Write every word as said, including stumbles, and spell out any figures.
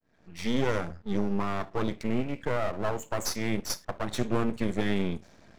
dia em uma policlínica, lá os pacientes, a partir do ano que vem,